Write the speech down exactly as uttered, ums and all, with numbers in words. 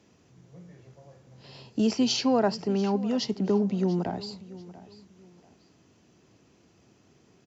Если еще раз ты меня убьешь, я тебя убью, мразь.